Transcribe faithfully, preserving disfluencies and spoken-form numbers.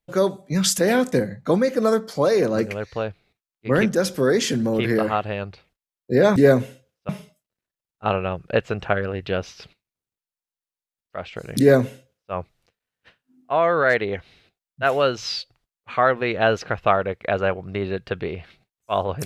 go, you know, stay out there. Go make another play. Like another play. We're keep, in desperation mode keep here. Keep the hot hand. Yeah, yeah. So, I don't know. It's entirely just frustrating. Yeah. So, alrighty. That was hardly as cathartic as I needed it to be following